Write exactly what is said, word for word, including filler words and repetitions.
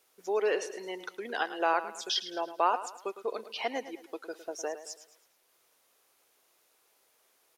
wurde es in den Grünanlagen zwischen Lombardsbrücke und Kennedybrücke versetzt.